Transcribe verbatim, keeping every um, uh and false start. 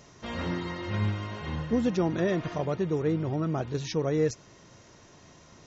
روز جمعه انتخابات دوره نهم مجلس شورای